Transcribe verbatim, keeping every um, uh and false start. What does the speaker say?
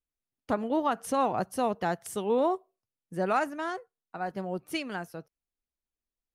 תמרור עצור, עצור, תעצרו, זה לא הזמן, אבל אתם רוצים לעשות.